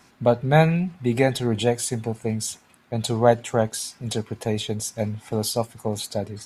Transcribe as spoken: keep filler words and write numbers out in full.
But men began to reject simple things and to write tracts, interpretations, and philosophical studies.